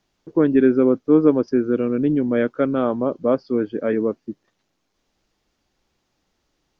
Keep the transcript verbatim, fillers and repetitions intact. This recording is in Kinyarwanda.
kongereza abatoza amasezerano ni nyuma ya Kanama basoje ayo bafite.